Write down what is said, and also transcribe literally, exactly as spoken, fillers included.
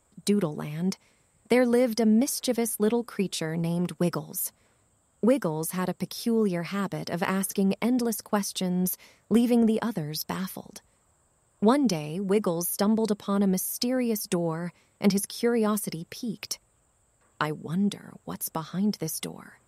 Doodleland, there lived a mischievous little creature named Wiggles. Wiggles had a peculiar habit of asking endless questions, leaving the others baffled. One day, Wiggles stumbled upon a mysterious door, and his curiosity piqued. "I wonder what's behind this door,"